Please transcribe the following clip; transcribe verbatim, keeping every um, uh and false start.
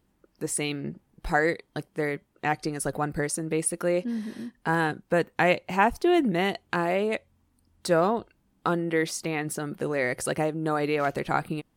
the same part, like they're acting as like one person basically. Mm-hmm. Uh, but I have to admit, I don't understand some of the lyrics. Like I have no idea what they're talking about.